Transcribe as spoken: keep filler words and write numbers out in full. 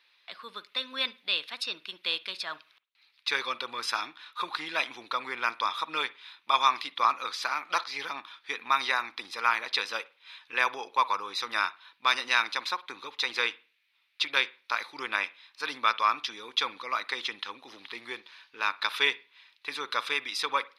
tại khu vực Tây Nguyên để phát triển kinh tế cây trồng. Trời còn tờ mờ sáng, không khí lạnh vùng cao nguyên lan tỏa khắp nơi. Bà Hoàng Thị Toán ở xã Đắc Di Răng, huyện Mang Giang, tỉnh Gia Lai đã trở dậy. Leo bộ qua quả đồi sau nhà, bà nhẹ nhàng chăm sóc từng gốc chanh dây. Trước đây, tại khu đồi này, gia đình bà Toán chủ yếu trồng các loại cây truyền thống của vùng Tây Nguyên là cà phê. Thế rồi cà phê bị sâu bệnh,